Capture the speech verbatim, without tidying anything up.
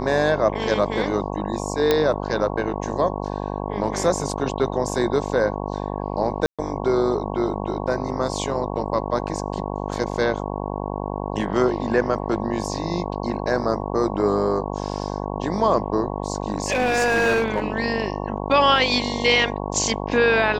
primaire, après la Mhm. période du lycée, après la période, tu vois. Donc ça, Mhm. c'est ce que je te conseille de faire. En termes de, de- de- d'animation, ton papa, qu'est-ce qu'il préfère? Il veut, il aime un peu de musique, il aime un peu de... Dis-moi un peu ce qu'il, ce qu'il, ce qu'il aime Euh, comme... lui- bon, il est un petit peu à